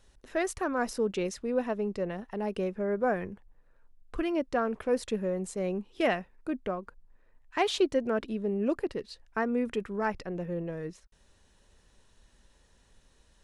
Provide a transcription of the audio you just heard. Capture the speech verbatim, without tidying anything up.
The first time I saw Jess, we were having dinner, and I gave her a bone, putting it down close to her and saying, "Here, good dog." As she did not even look at it, I moved it right under her nose.